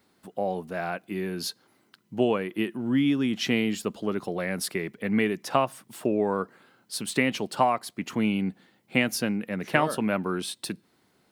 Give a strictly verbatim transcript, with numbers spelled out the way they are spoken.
all of that is, boy, it really changed the political landscape and made it tough for substantial talks between Hansen and the sure. council members to